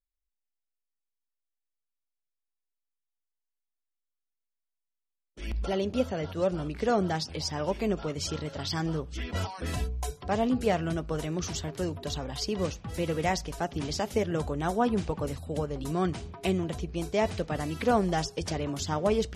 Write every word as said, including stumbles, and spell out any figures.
La limpieza de tu horno microondas es algo que no puedes ir retrasando. Para limpiarlo no podremos usar productos abrasivos, pero verás qué fácil es hacerlo con agua y un poco de jugo de limón. En un recipiente apto para microondas echaremos agua y